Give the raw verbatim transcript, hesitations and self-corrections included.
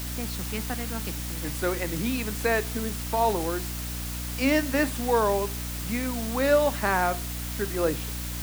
で処刑されるわけですよね。And so, and he even said to his followers, in this world you will have tribulation.